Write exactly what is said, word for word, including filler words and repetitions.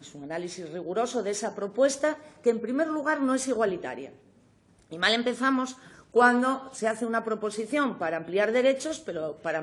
Es un análisis riguroso de esa propuesta que, en primer lugar, no es igualitaria. Y mal empezamos cuando se hace una proposición para ampliar derechos, pero para